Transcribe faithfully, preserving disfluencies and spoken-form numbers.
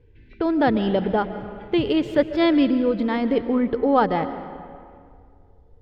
टोंदा नहीं लभदा ते एह् सच्चैं मेरी योजनाएं दे उल्ट होआ दा ऐ।